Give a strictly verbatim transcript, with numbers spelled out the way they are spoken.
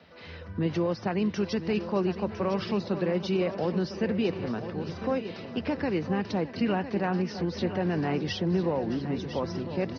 Među ostalim čućete i koliko prošlost određuje odnos Srbije prema Turskoj i kakav je značaj trilateralnih susreta na najvišem nivou između Bosne i Hercegovine